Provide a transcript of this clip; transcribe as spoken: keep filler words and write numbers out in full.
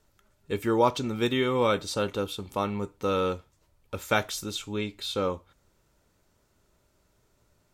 If you're watching the video, I decided to have some fun with the effects this week, so